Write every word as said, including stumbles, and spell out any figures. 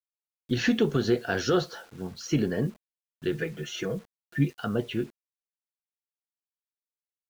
Il fut opposé à Jost von Silenen, l'évêque de Sion, puis à Matthieu.